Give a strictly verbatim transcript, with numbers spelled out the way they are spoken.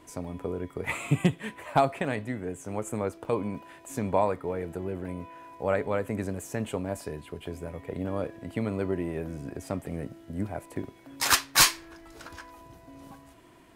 someone politically. How can I do this? And what's the most potent, symbolic way of delivering what I, what I think is an essential message, which is that, okay, you know what, human liberty is, is something that you have too.